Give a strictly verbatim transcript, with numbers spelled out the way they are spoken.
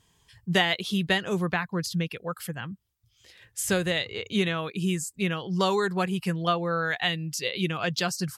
that he bent over backwards to make it work for them. So that, you know, he's, you know, lowered what he can lower and, you know, adjusted